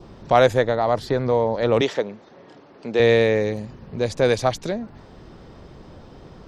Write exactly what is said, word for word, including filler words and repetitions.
parece que acabar siendo el origen de, de este desastre.